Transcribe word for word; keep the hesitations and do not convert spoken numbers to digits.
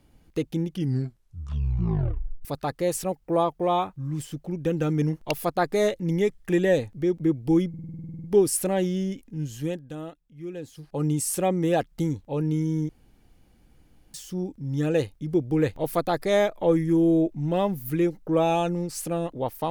tekinikimu fatakɛ sran kloa-kloa lu sukulu dan-dan menu afatakɛ niye klelɛ beboi bo sran yi nzuen dan yolɛnsu ɔni sran me atin ɔni su nialɛ ibobolɛ ɔfatakɛ ɔyo ma vle kloa nu sran wafan